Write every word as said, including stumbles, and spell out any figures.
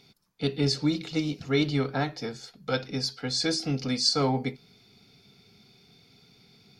It is weakly radioactive, but is persistently so because